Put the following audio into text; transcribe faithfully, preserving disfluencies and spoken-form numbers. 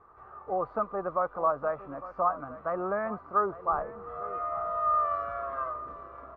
or simply the vocalization, excitement. They learn through play.